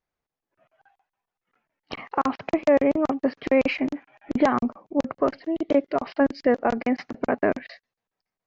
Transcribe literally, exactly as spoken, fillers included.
After hearing of the situation, Yang would personally take the offensive against the brothers.